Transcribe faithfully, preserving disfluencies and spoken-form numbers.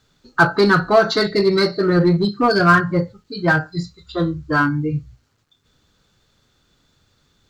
Appena può cerca di metterlo in ridicolo davanti a tutti gli altri specializzandi.